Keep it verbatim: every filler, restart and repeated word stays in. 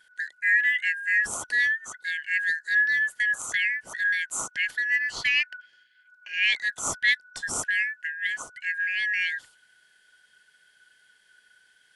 but murder of those stones and of the onions themselves in its definite shape, I expect to spend the rest of my life.